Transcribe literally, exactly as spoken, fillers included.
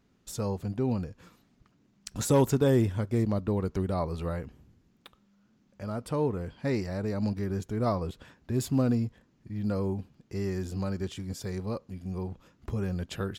self and doing it. So today I gave my daughter three dollars, right? And I told her, hey, Addie, I'm going to give this three dollars. This money, you know, is money that you can save up. You can go put in the church